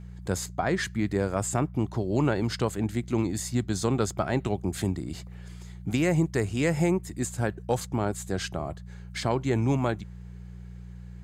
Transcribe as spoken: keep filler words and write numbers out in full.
Das Beispiel der rasanten Corona-Impfstoffentwicklung ist hier besonders beeindruckend, finde ich. Wer hinterherhängt, ist halt oftmals der Staat. Schau dir nur mal die